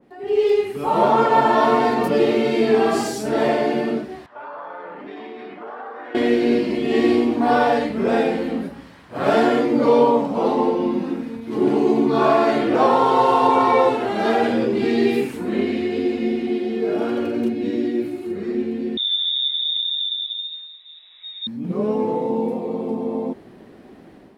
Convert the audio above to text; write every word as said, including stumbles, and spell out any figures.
Before I be a slave, I'll be my grave and go home to my Lord and be free, and be free. No.